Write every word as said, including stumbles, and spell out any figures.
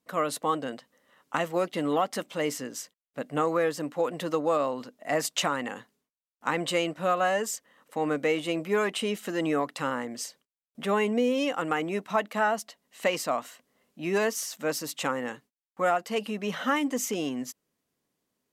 Correspondent: I've worked in lots of places, but nowhere as important to the world as China. I'm Jane Perlez, former Beijing bureau chief for the New York Times. Join me on my new podcast, Face Off, U S versus China, where I'll take you behind the scenes